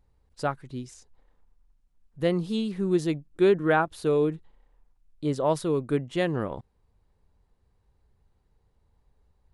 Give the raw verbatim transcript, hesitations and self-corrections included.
Socrates: Then he who is a good rhapsode is also a good general.